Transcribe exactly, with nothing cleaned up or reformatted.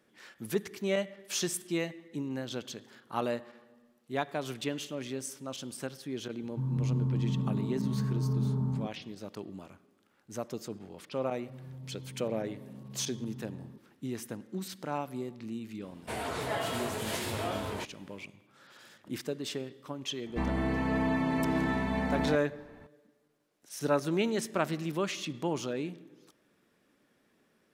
Wytknie wszystkie inne rzeczy. Ale jakaż wdzięczność jest w naszym sercu, jeżeli mo- możemy powiedzieć, ale Jezus Chrystus właśnie za to umarł. Za to, co było wczoraj, przedwczoraj, trzy dni temu. I jestem usprawiedliwiony. I jestem sprawiedliwością Bożą. I wtedy się kończy jego temat. Także zrozumienie sprawiedliwości Bożej